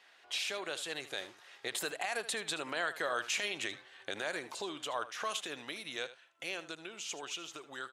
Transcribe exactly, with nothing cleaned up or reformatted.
showed us anything, it's that attitudes in America are changing, and that includes our trust in media and the news sources that we're